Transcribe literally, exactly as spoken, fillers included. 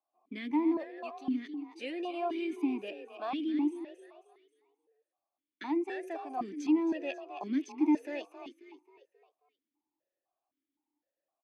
長野行きがじゅうにりょう編成で参ります。安全柵の内側でお待ちください。